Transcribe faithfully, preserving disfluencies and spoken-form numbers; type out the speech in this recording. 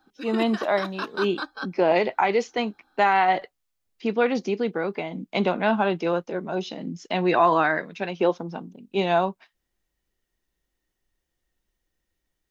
humans are innately good. I just think that people are just deeply broken and don't know how to deal with their emotions. And we all are. We're trying to heal from something, you know?